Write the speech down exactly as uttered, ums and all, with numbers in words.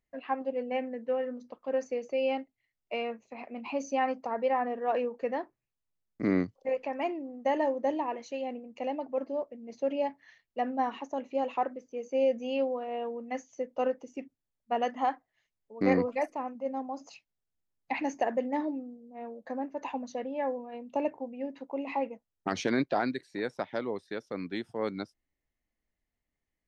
الحمد لله من الدول المستقرة سياسيا، آه، في- من حيث يعني التعبير عن الرأي وكده. امم. كمان ده لو دل على شيء يعني من كلامك برضو ان سوريا لما حصل فيها الحرب السياسية دي و- والناس اضطرت تسيب بلدها وجا- امم. وجات عندنا مصر، احنا استقبلناهم وكمان فتحوا مشاريع وامتلكوا بيوت وكل حاجة. عشان انت عندك سياسة حلوة وسياسة نظيفة الناس